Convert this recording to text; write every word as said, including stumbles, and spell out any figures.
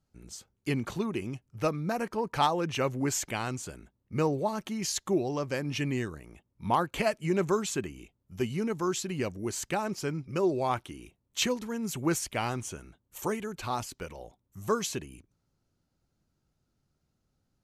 including the Medical College of Wisconsin, Milwaukee School of Engineering, Marquette University, the University of Wisconsin-Milwaukee, Children's Wisconsin, Froedtert Hospital, Versity,